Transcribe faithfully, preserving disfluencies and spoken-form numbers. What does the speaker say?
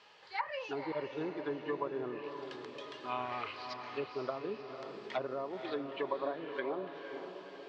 Nanti hari Senin kita uji coba dengan uh, Dev Nandali, hari Rabu kita uji coba terakhir dengan